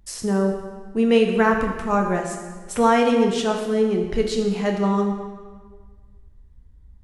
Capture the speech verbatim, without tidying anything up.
Snow. We made rapid progress, sliding and shuffling and pitching headlong.